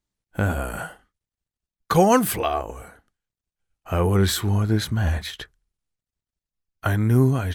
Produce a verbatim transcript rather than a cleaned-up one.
Ah, cornflower. I would have swore this matched. I knew I